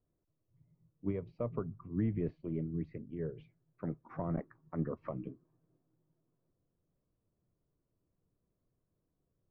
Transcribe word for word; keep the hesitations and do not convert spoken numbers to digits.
We have suffered grievously in recent years from chronic underfunding.